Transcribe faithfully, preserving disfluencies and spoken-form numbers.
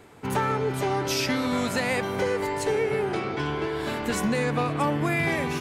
Time to choose at fifteen. There's never a wish